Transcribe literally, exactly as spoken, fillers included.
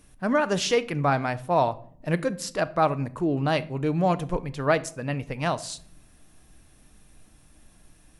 I'm rather shaken by my fall, and a good step out in the cool night will do more to put me to rights than anything else.